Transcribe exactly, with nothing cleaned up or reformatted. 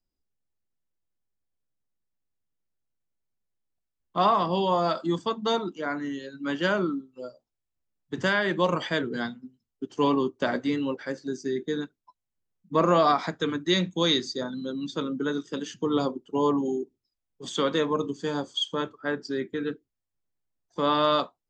اه، هو يفضل يعني المجال بتاعي بره حلو يعني، البترول والتعدين والحاجات اللي زي كده. بره حتى ماديا كويس يعني، مثلا بلاد الخليج كلها بترول و... والسعودية برضو فيها فوسفات وحاجات زي كده.